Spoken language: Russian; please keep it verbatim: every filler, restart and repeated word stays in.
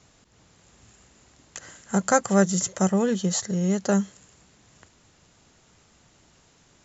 а как вводить пароль если это